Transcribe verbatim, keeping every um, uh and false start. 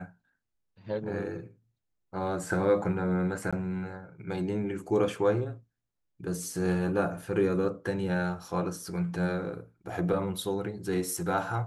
حلو ده. اه آه، سواء كنا مثلا مايلين للكورة شوية، بس آه لا، في رياضات تانية خالص كنت بحبها من صغري زي السباحة.